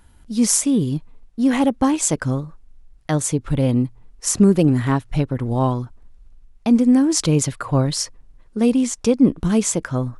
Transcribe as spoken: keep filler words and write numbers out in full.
You see, you had a bicycle, Elsie put in, smoothing the half-papered wall. And in those days, of course, ladies didn't bicycle.